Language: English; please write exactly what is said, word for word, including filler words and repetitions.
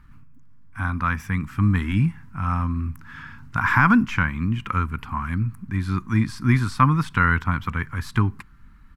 And I think for me, um, that haven't changed over time. These are these these are some of the stereotypes that I, I still